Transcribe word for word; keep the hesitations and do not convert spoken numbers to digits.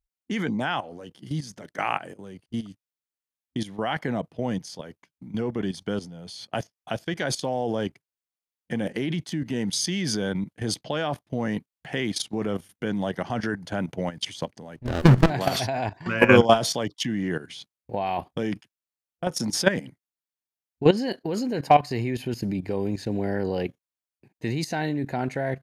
even now, like he's the guy. Like he he's racking up points like nobody's business. I I think I saw like in an eighty-two game season, his playoff point pace would have been like one hundred ten points or something like that over the last, over the last like two years. Wow, like that's insane. Wasn't wasn't there talks that he was supposed to be going somewhere? Like, did he sign a new contract?